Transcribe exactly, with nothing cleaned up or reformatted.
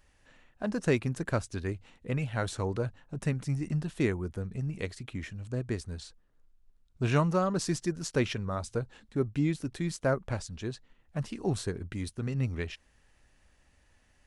and to take into custody any householder attempting to interfere with them in the execution of their business. The gendarme assisted the station master to abuse the two stout passengers, and he also abused them in English.